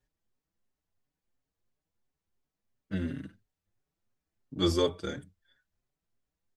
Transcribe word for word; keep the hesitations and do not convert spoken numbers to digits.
امم. بالظبط يعني.